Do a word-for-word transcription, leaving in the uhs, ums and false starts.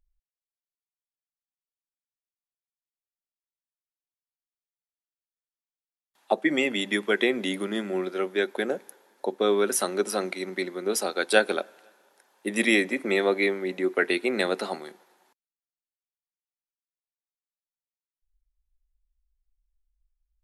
අපි මේ video පටයෙන් D ගුණයේ මූලද්‍රව්‍යයක් වෙන කොපර් වල සංගත සංකීර්ණ පිළිබඳව සාකච්ඡා කළා. ඉදිරියේදීත් මේ වගේම වීඩියෝ පටයකින් නැවත හමු වෙමු.